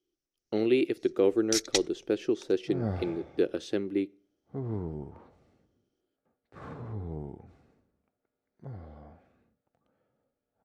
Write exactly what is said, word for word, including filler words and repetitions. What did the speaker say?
Only if the governor called a special session in the assembly. Ooh. Ooh. Oh.